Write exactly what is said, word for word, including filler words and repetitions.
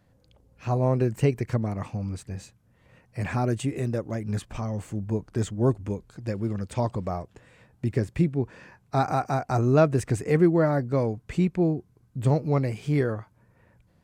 How long did it take to come out of homelessness? And how did you end up writing this powerful book, this workbook that we're going to talk about? Because people, I I, I love this because everywhere I go, people don't want to hear